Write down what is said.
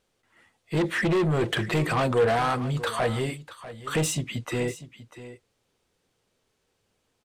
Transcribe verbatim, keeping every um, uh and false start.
Et puis l'émeute dégringola, mitraillée, précipitée.